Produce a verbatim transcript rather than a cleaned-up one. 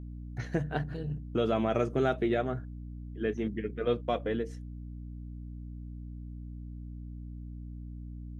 Los amarras con la pijama y les inviertes los papeles.